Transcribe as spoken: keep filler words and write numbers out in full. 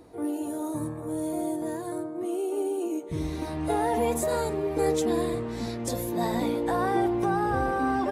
Every time I try to fly, I